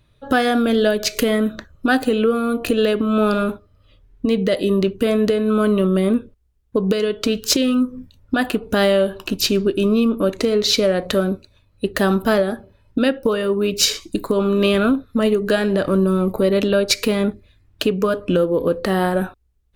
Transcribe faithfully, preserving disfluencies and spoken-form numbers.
Apaya me loc ken ma kilwongo ki leb munu ni The Independence Monument obedo tic cing ma kipayo kicibo inyim otel Sheraton i Kampala me poyo wic i kom nino ma Uganda onongo kwede loc ken ki bot lobo otara.